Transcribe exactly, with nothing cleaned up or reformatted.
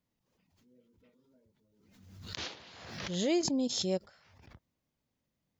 жизнь мехек